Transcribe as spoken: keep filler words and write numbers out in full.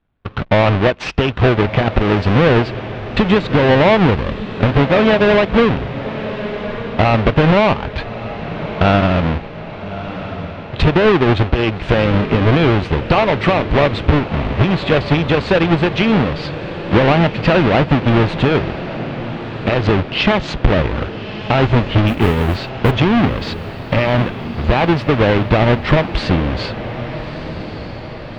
on what stakeholder capitalism is to just go along with it and think, oh yeah, they're like me. Um, but they're not. Um, today there's a big thing in the news that Donald Trump loves Putin. He's just, he just said he was a genius. Well, I have to tell you, I think he is too. As a chess player, I think he is a genius. And that is the way Donald Trump sees